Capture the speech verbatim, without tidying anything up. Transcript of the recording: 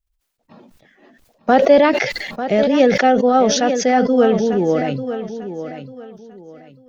Paterak herri elkargoa osatzea du helburu orain.